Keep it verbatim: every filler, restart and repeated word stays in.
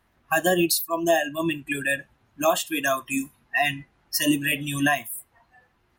Other hits from the album included "Lost Without You" and "Celebrate New Life".